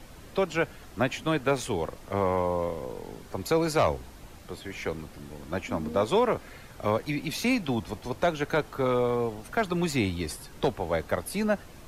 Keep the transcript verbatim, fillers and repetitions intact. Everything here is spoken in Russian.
Тот же «Ночной дозор». Там целый зал посвящен этому «Ночному mm-hmm. дозору». И, и все идут, вот, вот так же, как в каждом музее есть топовая картина,